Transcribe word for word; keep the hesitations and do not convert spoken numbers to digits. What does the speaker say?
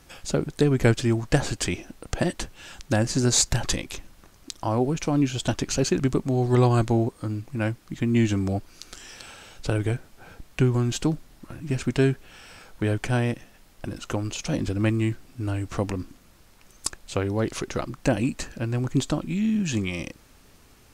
So there we go to the Audacity pet. Now this is a static. I always try and use a static, so they seem to be a bit more reliable, and you know you can use them more. So there we go. Do one install? Yes, we do. We OK it, and it's gone straight into the menu, no problem. So you wait for it to update, and then we can start using it.